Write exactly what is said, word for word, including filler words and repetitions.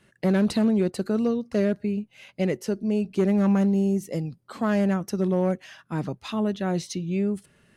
And I'm telling you, it took a little therapy, and it took me getting on my knees and crying out to the Lord. I've apologized to you